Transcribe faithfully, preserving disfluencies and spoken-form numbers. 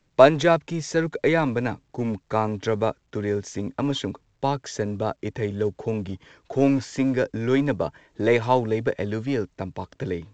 ꯄꯟꯖꯥꯕꯀꯤ ꯁꯔꯨꯛ ꯑꯌꯥꯝꯕꯅ ꯀꯨꯝ ꯀꯥꯡꯗ꯭ꯔꯕ ꯇꯨꯔꯦꯜꯁꯤꯡ ꯑꯃꯁꯨꯡ ꯄꯥꯛ ꯁꯟꯕ ꯏꯊꯩ ꯂꯧꯈꯣꯡꯒꯤ ꯈꯣꯡꯁꯤꯡꯒ ꯂꯣꯏꯅꯕ ꯂꯩꯍꯥꯎ ꯂꯩꯕ ꯑꯦꯜꯂꯨꯚꯤꯌꯦꯜ ꯇꯝꯄꯥꯛꯇ ꯂꯩ꯫